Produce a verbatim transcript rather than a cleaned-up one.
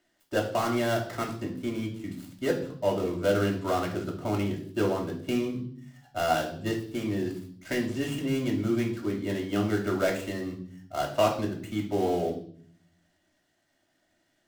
Stefania Constantini to skip, although veteran Veronica Zapponi is still on the team. Uh, this team is transitioning and moving to a, in a younger direction, uh, talking to the people,